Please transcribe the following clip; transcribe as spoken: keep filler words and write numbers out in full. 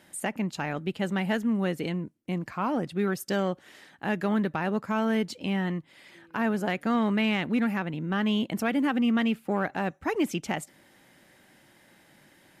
second child because my husband was in, in college. We were still uh, going to Bible college. And I was like, oh man, we don't have any money. And so I didn't have any money for a pregnancy test.